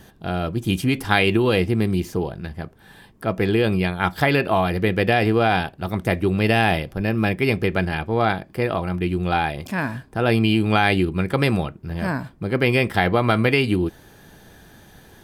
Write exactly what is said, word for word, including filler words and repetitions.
วิถีชีวิตไทยด้วยที่มันมีส่วนนะครับก็เป็นเรื่องอย่างไข้เลือดออกจะเป็นไปได้ที่ว่าเรากำจัดยุงไม่ได้เพราะนั้นมันก็ยังเป็นปัญหาเพราะว่าไข้เลือดออกนำโดยยุงลายถ้าเรายังมียุงลายอยู่มันก็ไม่หมดนะครับมันก็เป็นเงื่อนไขว่ามันไม่ได้อยู่